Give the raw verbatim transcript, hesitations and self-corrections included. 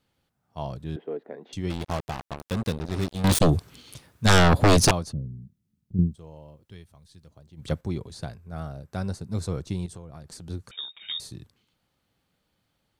哦，就是说可能七月一号打房等等的这些因素，那会造成就是说对房市的环境比较不友善。那当然那时候那个时候有建议说啊，是不是是